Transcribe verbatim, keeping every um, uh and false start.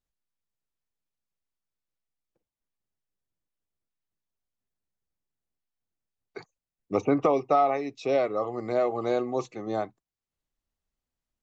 بس انت قلتها على هيئة شعر رغم ان هي اغنية المسلم يعني.